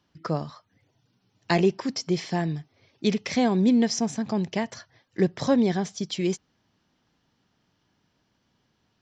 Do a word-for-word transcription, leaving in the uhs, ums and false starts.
corps. À l'écoute des femmes, il crée en mille neuf cent cinquante-quatre le premier institut